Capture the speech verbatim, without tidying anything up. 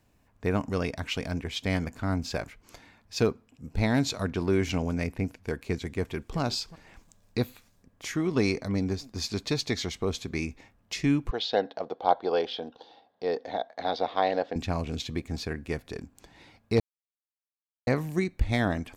They don't really actually understand the concept. So parents are delusional when they think that their kids are gifted. Plus, if truly, I mean, this, the statistics are supposed to be two percent of the population it ha- has a high enough intelligence to be considered gifted. If every parent